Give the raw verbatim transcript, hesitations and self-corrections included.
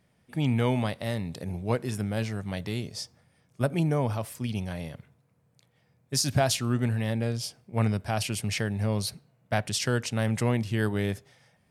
Make me know my end and what is the measure of my days. Let me know how fleeting I am. This is Pastor Ruben Hernandez, one of the pastors from Sheridan Hills Baptist Church, and I am joined here with